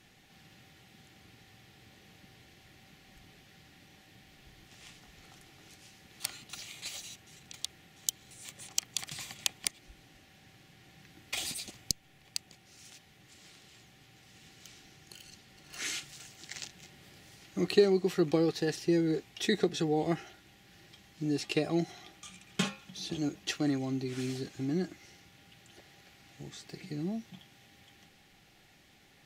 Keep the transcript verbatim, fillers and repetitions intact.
Okay, we'll go for a boil test here. We've got two cups of water in this kettle, sitting at twenty-one degrees at the minute. We'll stick it on.